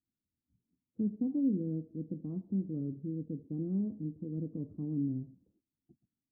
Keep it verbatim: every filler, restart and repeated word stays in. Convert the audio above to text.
For several years with the "Boston Globe" he was a general and political columnist.